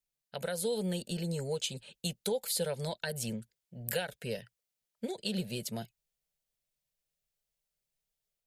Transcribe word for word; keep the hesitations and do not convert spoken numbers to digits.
Образованный или не очень, итог все равно один — гарпия. Ну или ведьма.